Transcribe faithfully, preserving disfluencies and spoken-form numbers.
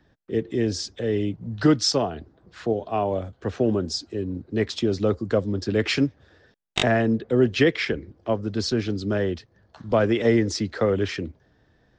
it is a good sign for our performance in next year's local government election, and a rejection of the decisions made by the A N C coalition